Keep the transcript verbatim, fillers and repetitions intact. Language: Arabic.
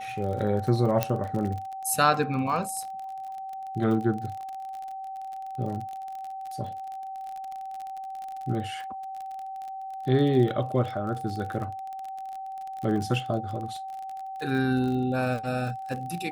آه، تظهر عشر الرحمن ليه؟ سعد بن معاذ. جميل جدا. تمام، صح. ماشي. ايه اقوى الحيوانات في الذاكرة؟ ما بينساش حاجة خالص. ال- هديك